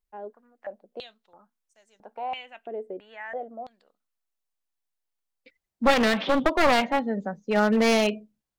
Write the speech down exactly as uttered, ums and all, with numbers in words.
como tanto tiempo. O sea, siento que desaparecería del mundo. Bueno, es un poco de esa sensación de